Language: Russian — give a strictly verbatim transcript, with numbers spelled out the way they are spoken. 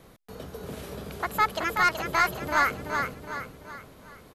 Подсадки на карте даст два.